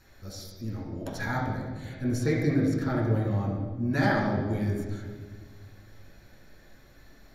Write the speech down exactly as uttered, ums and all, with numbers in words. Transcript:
That's, you know, what was happening. And the same thing that is kind of going on now with